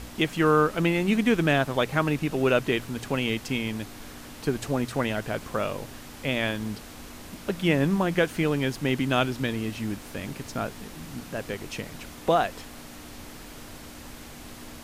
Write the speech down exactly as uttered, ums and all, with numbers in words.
if you're, I mean, and you can do the math of like how many people would update from the twenty eighteen to the twenty twenty iPad Pro. And again, my gut feeling is maybe not as many as you would think. It's not that big a change. But